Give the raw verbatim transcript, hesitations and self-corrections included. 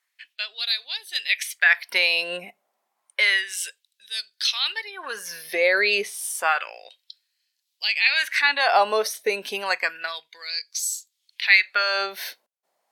But what I wasn't expecting is the comedy was very subtle. Like, I was kind of almost thinking like a Mel Brooks type of